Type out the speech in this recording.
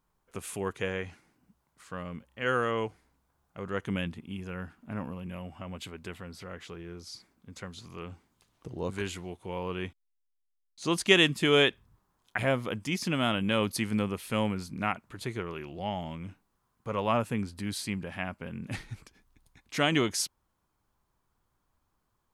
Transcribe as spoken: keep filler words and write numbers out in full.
the four K from Aero. I would recommend either. I don't really know how much of a difference there actually is in terms of the, the look. Visual quality. So let's get into it. I have a decent amount of notes, even though the film is not particularly long, but a lot of things do seem to happen. Trying to explain